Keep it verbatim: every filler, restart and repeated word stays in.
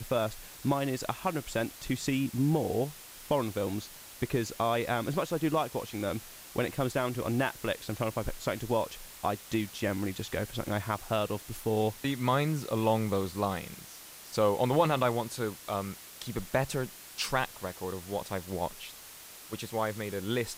first. Mine is one hundred percent to see more foreign films, because I am, as much as I do like watching them, when it comes down to it on Netflix and trying to find something to watch, I do generally just go for something I have heard of before. See, mine's along those lines. So on the one hand, I want to um, keep a better track record of what I've watched, which is why I've made a list